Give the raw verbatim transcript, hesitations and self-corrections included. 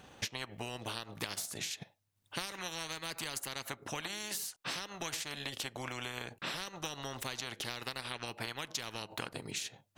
بمب هم دستشه. هر مقاومتی از طرف پلیس هم با شلیک گلوله هم با منفجر کردن هواپیما جواب داده میشه.